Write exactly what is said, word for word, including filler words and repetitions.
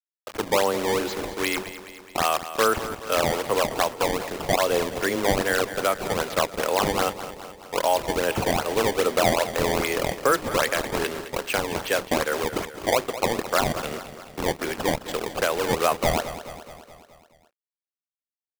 the Boeing news this week. Uh, first, uh, we're going to talk about how Boeing consolidated Dreamliner air production in South Carolina. We're also going to talk a little bit about a first strike actually in a Chinese jet fighter with I like the phone crash, and we'll do it. So we'll chat a little bit about that.